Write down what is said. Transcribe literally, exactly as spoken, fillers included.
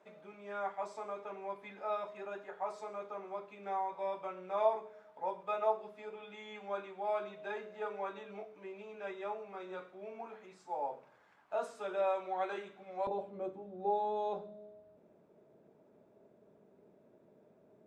الدنيا حسنة وفي الآخرة حسنة وقنا عذاب النار ربنا اغفر لي ولوالدي وللمؤمنين يوم يقوم الحساب. السلام عليكم ورحمة الله.